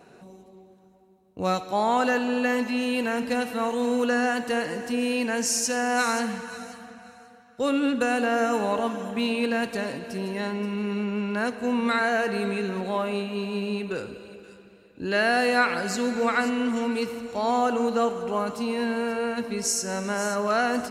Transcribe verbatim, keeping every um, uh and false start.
وقال الذين كفروا لا تأتينا الساعة قل بلى وربي لتأتينكم عالم الغيب لا يعزب عنه مثقال ذرة في السماوات